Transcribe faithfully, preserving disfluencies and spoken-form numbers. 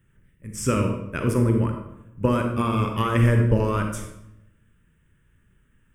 And so that was only one. But uh, I had bought